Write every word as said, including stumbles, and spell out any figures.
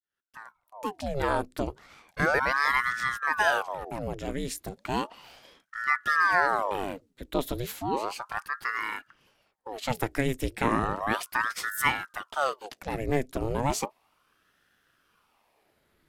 declinato. E abbiamo già visto che l'opinione piuttosto diffusa, soprattutto di una certa critica storicisante, che il clarinetto non avesse